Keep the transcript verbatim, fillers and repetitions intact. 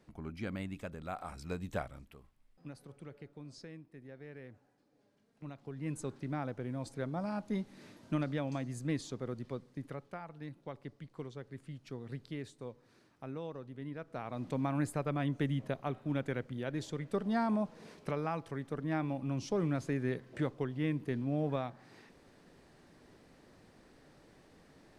Oncologia medica della A S L di Taranto. Una struttura che consente di avere un'accoglienza ottimale per i nostri ammalati, non abbiamo mai dismesso però di, di trattarli, qualche piccolo sacrificio richiesto a loro di venire a Taranto, ma non è stata mai impedita alcuna terapia. Adesso ritorniamo, tra l'altro ritorniamo non solo in una sede più accogliente, nuova,